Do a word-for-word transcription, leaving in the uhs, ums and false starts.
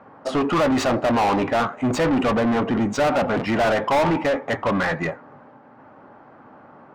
La struttura di Santa Monica in seguito venne utilizzata per girare comiche e commedie.